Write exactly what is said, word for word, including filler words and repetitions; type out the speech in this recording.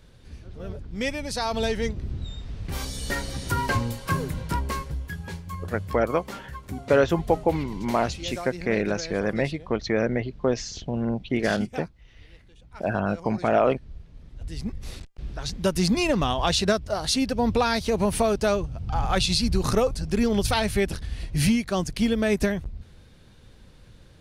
Midden in de samenleving. Recuerdo, pero es un poco más chica que la Ciudad de México. La Ciudad de México es un gigante uh, comparado. Dat is, dat, is, dat is niet normaal. Als je dat uh, ziet op een plaatje, op een foto, uh, als je ziet hoe groot, driehonderdvijfenveertig vierkante kilometer.